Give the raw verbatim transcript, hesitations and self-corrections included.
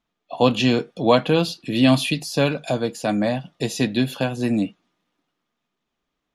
Roger Waters vit ensuite seul avec sa mère et ses deux frères aînés.